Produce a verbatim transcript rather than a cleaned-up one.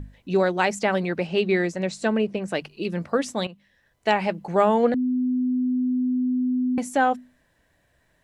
your lifestyle and your behaviors. And there's so many things, like even personally, that I have grown myself